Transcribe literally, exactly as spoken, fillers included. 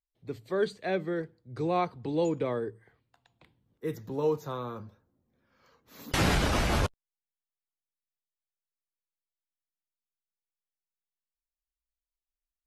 The first ever Glock blow dart. It's blow time.